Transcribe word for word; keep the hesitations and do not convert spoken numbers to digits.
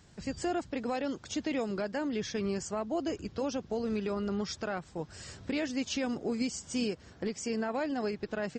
Офицеров приговорен к четырем годам лишения свободы и тоже полумиллионному штрафу. Прежде чем увезти Алексея Навального и Петра Офицерова